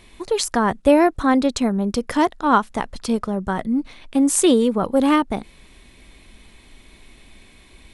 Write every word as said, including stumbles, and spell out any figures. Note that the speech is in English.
Walter Scott thereupon determined to cut off that particular button and see what would happen.